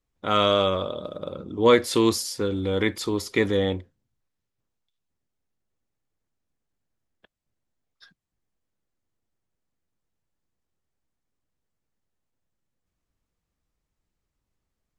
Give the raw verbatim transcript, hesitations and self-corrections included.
آه الوايت صوص، الريد صوص كده يعني.